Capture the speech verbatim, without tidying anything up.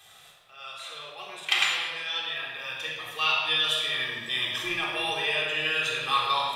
Uh, so I'm just going to go down and uh, take my flap disc and, and clean up all the edges and knock off